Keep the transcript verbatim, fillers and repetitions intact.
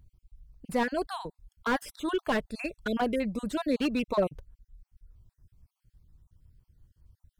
জানো তো, আজ চুল কাটলে আমাদের দুজনেরই বিপদ।